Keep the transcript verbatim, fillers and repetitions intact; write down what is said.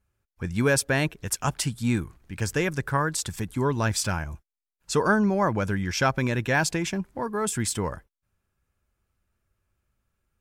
With U S. Bank, it's up to you because they have the cards to fit your lifestyle. So earn more whether you're shopping at a gas station or grocery store.